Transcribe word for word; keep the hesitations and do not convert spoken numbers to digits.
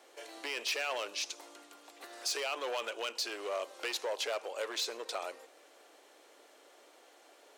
being challenged. See, I'm the one that went to uh, Baseball Chapel every single time.